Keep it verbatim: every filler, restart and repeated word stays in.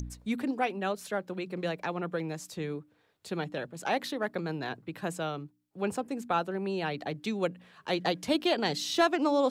you can write notes throughout the week and be like, I want to bring this to to my therapist. I actually recommend that because um, when something's bothering me, I, I do what I, I take it and I shove it in a little